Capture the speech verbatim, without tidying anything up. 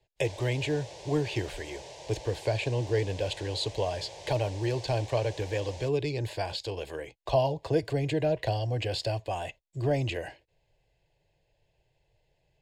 At Grainger, we're here for you with professional-grade industrial supplies. Count on real-time product availability and fast delivery. Call, click Grainger dot com, or just stop by. Grainger.